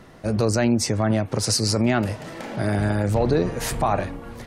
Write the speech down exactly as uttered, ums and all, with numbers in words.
do zainicjowania procesu zamiany wody w parę.